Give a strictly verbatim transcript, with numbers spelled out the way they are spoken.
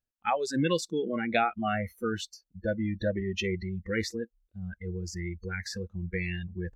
I was in middle school when I got my first W W J D bracelet. Uh, it was a black silicone band with